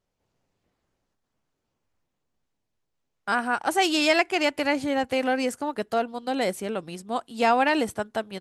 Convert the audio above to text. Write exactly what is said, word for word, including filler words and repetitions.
Ajá, o sea, y ella la quería tirar a Sheila Taylor y es como que todo el mundo le decía lo mismo y ahora le están también